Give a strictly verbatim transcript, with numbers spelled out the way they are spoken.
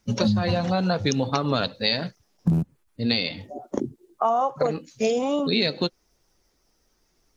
kesayangan Nabi Muhammad ya. Ini. Oh, kucing. Iya, kucing.